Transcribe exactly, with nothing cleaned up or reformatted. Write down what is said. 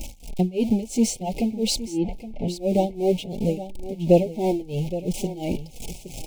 I made Missy slacken her speed and rode on more gently, in better harmony with the night.